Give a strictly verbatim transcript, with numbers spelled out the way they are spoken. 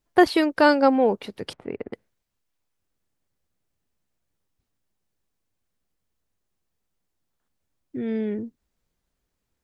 た瞬間がもうちょっときついよね。うん。